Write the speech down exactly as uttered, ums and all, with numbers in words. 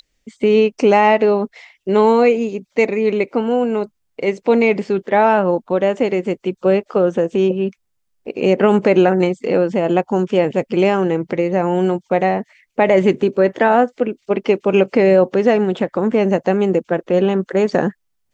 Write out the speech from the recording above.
Sí, claro, no, y terrible como uno exponer su trabajo por hacer ese tipo de cosas y eh, romper la, honest- o sea, la confianza que le da una empresa a uno para, para ese tipo de trabajos, por- porque por lo que veo, pues hay mucha confianza también de parte de la empresa.